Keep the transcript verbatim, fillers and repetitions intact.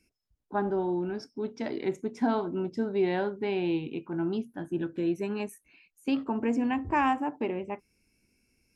cuando uno escucha, he escuchado muchos videos de economistas y lo que dicen es, sí, cómprese una casa, pero esa